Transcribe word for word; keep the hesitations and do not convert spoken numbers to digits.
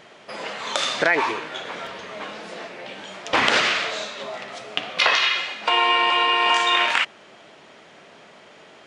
Tranqui.